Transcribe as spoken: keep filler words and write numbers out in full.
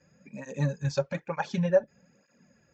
en, en su aspecto más general.